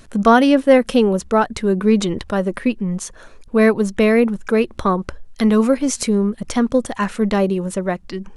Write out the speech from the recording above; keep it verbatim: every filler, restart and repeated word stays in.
The body of their king was brought to Agrigent by the Cretans, where it was buried with great pomp, and over his tomb a temple to Aphrodite was erected.